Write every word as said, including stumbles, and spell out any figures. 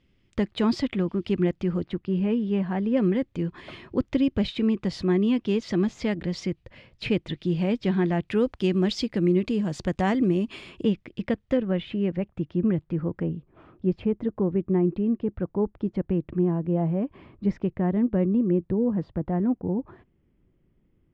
तक चौंसठ लोगों की मृत्यु हो चुकी है। ये हालिया मृत्यु उत्तरी पश्चिमी तस्मानिया के समस्याग्रसित क्षेत्र की है, जहां लाट्रोब के मर्सी कम्युनिटी अस्पताल में एक इकहत्तर वर्षीय व्यक्ति की मृत्यु हो गई। ये क्षेत्र कोविड नाइन्टीन के प्रकोप की चपेट में आ गया है, जिसके कारण बर्नी में दो अस्पतालों को